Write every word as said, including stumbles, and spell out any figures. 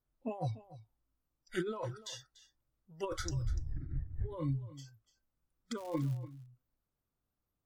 Oh, a locked bottle. One, done.